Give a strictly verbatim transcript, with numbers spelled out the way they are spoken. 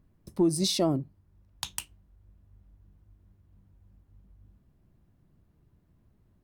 position.